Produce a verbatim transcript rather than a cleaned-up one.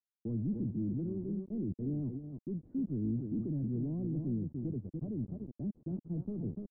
Or you could do literally anything else. With TruGreen, you can have your lawn looking as good as a putting putt. That's not hyperbole.